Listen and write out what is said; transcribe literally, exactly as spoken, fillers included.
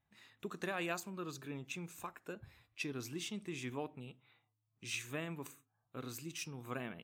Тук трябва ясно да разграничим факта, че различните животни живеем в различно време